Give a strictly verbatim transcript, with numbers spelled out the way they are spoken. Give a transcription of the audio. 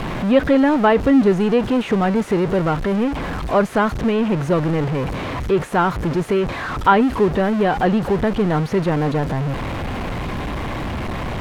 یہ قلعہ وائپن جزیرے کے شمالی سرے پر واقع ہے اور ساخت میں ہیگزاگنل ہے، ایک ساخت جسے آئی کوٹا یا علی کوٹا کے نام سے جانا جاتا ہے۔